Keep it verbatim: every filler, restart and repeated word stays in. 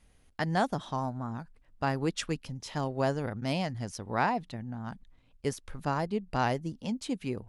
Another hallmark by which we can tell whether a man has arrived or not is provided by the interview.